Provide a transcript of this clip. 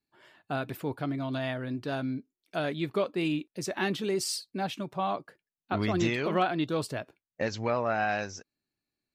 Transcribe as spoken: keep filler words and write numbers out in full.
uh, before coming on air. And um, uh, you've got the, is it Angeles National Park? Up we on do. Your, right on your doorstep. As well as